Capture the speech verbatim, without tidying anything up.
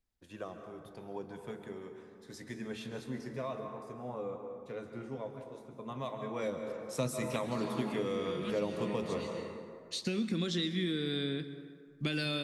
ville un peu totalement what the fuck, euh, parce que c'est que des machines à sous, et cetera. Donc forcément, euh, qu'il reste deux jours, après je pense que t'en as marre. Mais ouais, ça c'est clairement le truc euh, d'aller entre potes, ouais. Je t'avoue que moi j'avais vu euh, bah, la,